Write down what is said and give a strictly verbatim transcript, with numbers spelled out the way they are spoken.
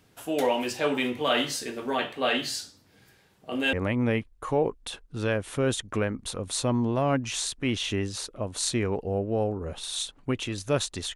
Forearm is held in place, in the right place, and then they caught their first glimpse of some large species of seal or walrus, which is thus described.